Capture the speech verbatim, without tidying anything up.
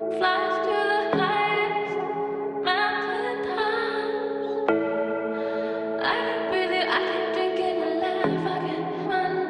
Flies to the highest mountain tops. I can breathe it, I can drink it alive, I can run.